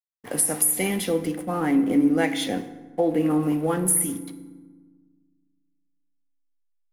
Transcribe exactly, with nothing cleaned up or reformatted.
a substantial decline in election, holding only one seat.